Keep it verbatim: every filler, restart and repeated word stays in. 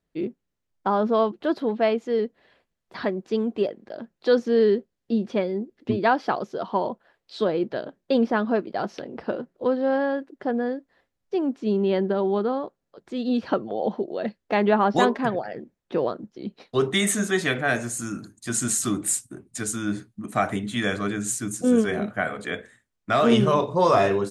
然后说就除非是很经典的，就是以前比较小时候追的，印象会比较深刻。我觉得可能近几年的我都记忆很模糊，哎，感觉好像看完就忘记。我第一次最喜欢看的就是就是《Suits》，就是法庭剧来说，就是《Suits》是最好嗯看的，我觉得。然后以嗯后后来我